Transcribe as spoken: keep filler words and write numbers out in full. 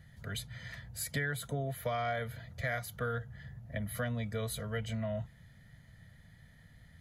Scare School five, Casper, and Friendly Ghost Original.